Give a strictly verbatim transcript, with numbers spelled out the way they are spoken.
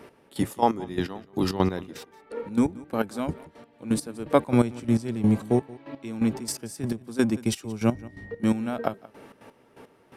qui forment les gens au journalisme. Nous, par exemple, on ne savait pas comment utiliser les micros et on était stressé de poser des questions aux gens, mais on a appris.